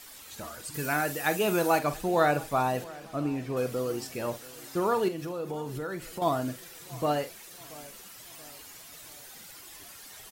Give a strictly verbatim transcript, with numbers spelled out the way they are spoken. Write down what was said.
stars, because I, I give it like a four out of five on the enjoyability scale. Thoroughly enjoyable, very fun, but